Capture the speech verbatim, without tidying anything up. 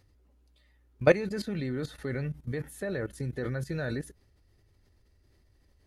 Varios de sus libros fueron bestsellers internacionales.